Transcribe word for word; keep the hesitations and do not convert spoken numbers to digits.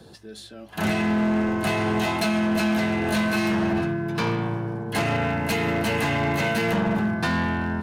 is this, so.